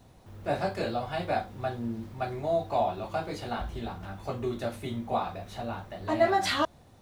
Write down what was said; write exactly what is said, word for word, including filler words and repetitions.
แต่ถ้าเกิดเราให้แบบมันมันโง่ก่อนแล้วค่อยไปฉลาดทีหลังนะคนดูจะฟินกว่าแบบฉลาดแต่แรกอันนั้นมันช้า